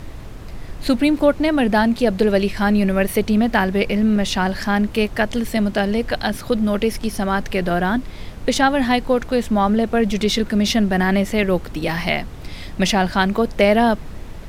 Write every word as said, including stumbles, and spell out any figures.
Supreme court ने मर्दान की अब्दुल वली Khan university में तालिबे इल्म मशाल खान के कत्ल से मुतल्लिक अज़ खुद नोटिस की समाअत के दौरान पेशावर हाई कोर्ट को इस मामले पर जुडिशल कमीशन बनाने से रोक दिया है। मशाल खान को तेरह